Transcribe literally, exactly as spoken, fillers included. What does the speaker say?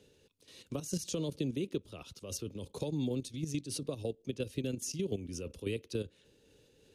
Was ist schon auf den Weg gebracht? Was wird noch kommen? Und wie sieht es überhaupt mit der Finanzierung dieser Projekte